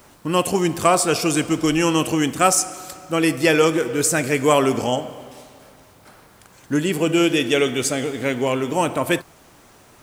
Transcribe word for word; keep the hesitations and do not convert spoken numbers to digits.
On en trouve une trace, la chose est peu connue, on en trouve une trace dans les dialogues de saint Grégoire le Grand. Le livre deux des dialogues de saint Grégoire le Grand est en fait